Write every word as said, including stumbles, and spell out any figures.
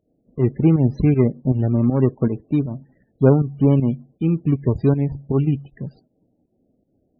El crimen sigue en la memoria colectiva y aún tiene implicaciones políticas.